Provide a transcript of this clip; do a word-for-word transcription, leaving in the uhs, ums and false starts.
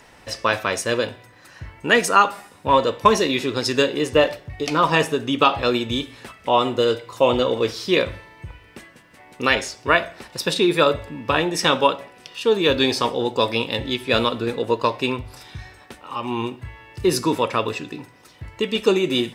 S five five seven. Next up, one of the points that you should consider is that it now has the debug L E D on the corner over here. Nice, right? Especially if you're buying this kind of board, surely you're doing some overclocking, and if you're not doing overclocking, um, it's good for troubleshooting. Typically, the